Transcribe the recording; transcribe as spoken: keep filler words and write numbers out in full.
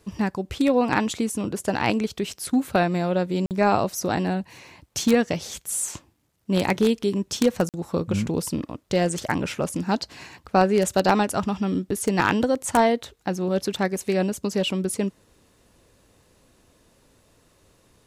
einer Gruppierung anschließen und ist dann eigentlich durch Zufall mehr oder weniger auf so eine Tierrechts, nee, A G gegen Tierversuche gestoßen, mhm. der sich angeschlossen hat. Quasi, das war damals auch noch ein bisschen eine andere Zeit. Also heutzutage ist Veganismus ja schon ein bisschen